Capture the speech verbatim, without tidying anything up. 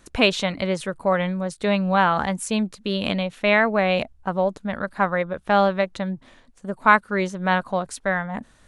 The patient, it is recorded, was doing well and seemed to be in a fair way of ultimate recovery, but fell a victim to the quackeries of medical experiment.